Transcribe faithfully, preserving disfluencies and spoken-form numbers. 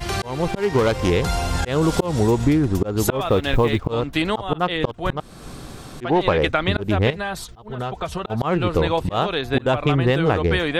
কৰ্মচাৰীগৰাকীয়ে তেওঁলোকৰ মুৰব্বীৰ যোগাযোগৰ তথ্যৰ বিষয়ত আপোনাক তৎক্ষণাত দিব পাৰে যদিহে আপোনাক অমাৰ্জিত বা উদাসীন যেন লাগে।